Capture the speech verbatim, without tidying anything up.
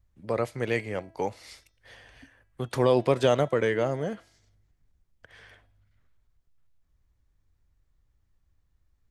बर्फ मिलेगी हमको, तो थोड़ा ऊपर जाना पड़ेगा हमें।